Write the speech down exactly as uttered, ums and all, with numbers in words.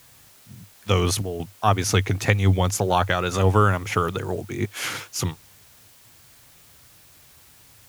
those will obviously continue once the lockout is over, and I'm sure there will be some